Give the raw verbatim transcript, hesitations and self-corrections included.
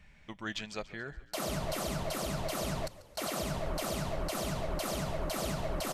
Loop regions up here.